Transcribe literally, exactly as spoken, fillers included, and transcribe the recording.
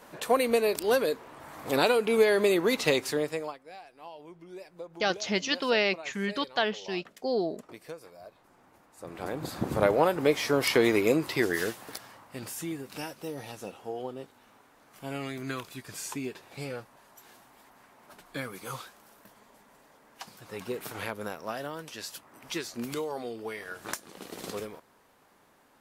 twenty minute limit, and I don't do very many retakes or anything like that. 야, 제주도에 귤도 딸 수 있고. Because of that, sometimes. But I wanted to make sure and show you the interior and see that that there has that hole in it. I don't even know if you can see it here. There we go. That they get from having that light on, just just normal wear for them.